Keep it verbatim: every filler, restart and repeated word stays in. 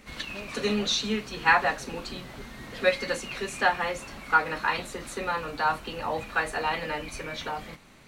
Drinnen schielt die Herbergsmutti. Ich möchte, dass sie Christa heißt, frage nach Einzelzimmern und darf gegen Aufpreis allein in einem Zimmer schlafen.